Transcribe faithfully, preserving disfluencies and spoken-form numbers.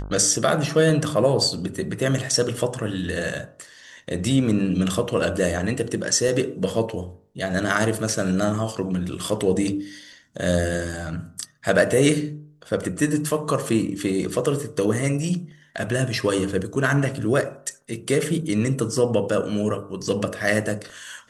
بس بعد شوية انت خلاص بت... بتعمل حساب الفترة ال- دي من من خطوة اللي قبلها. يعني انت بتبقى سابق بخطوة. يعني انا عارف مثلا ان انا هخرج من الخطوة دي، آه هبقى تايه. فبتبتدي تفكر في في فترة التوهان دي قبلها بشوية، فبيكون عندك الوقت الكافي ان انت تظبط بقى امورك وتظبط حياتك